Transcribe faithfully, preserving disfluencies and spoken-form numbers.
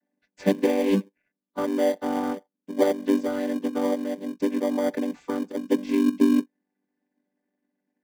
Today, on the uh, web design and development and digital marketing front of the G D,